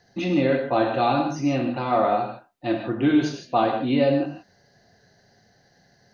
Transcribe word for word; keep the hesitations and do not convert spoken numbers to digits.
Engineered by Don Zientara and produced by Ian